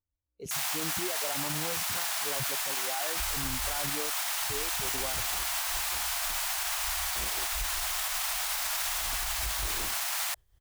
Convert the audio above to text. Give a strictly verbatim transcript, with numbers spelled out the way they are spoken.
El siguiente diagrama muestra las localidades en un radio de de Duarte.